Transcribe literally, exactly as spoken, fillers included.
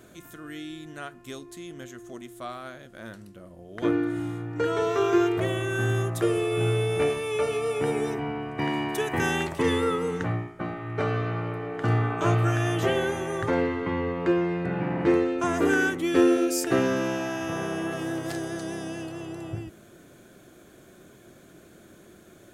Three, not guilty, measure forty-five, and uh, one. Not guilty to thank you, I praise you, I heard you say.